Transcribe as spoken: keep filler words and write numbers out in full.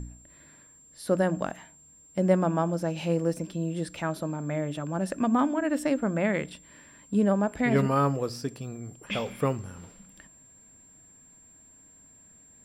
So then what? And then my mom was like, hey, listen, can you just counsel my marriage? I want to say, my mom wanted to save her marriage. You know, my parents. Your mom was seeking help from them.